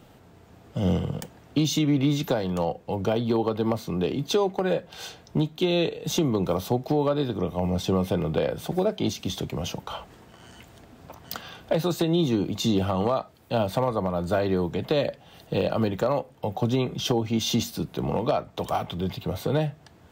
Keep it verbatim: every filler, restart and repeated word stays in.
うん、イーシービー 理事会の概要が出ますんで、一応これ日経新聞から速報が出てくるかもしれませんので、そこだけ意識しておきましょうか。はい、そしてにじゅういちじはんは様々な材料を受けて、えー、アメリカの個人消費支出っていうものがドカーッと出てきますよね。